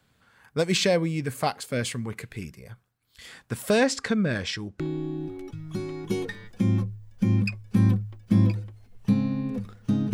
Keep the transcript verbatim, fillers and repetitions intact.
Let me share with you the facts first from Wikipedia. The first commercial...